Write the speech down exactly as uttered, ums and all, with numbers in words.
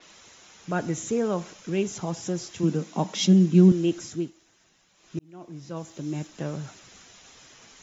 But the sale of racehorses through the auction due next week may not resolve the matter.